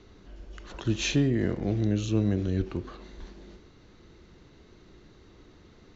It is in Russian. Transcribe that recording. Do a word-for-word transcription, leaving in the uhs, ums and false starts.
включи умизуми на ютуб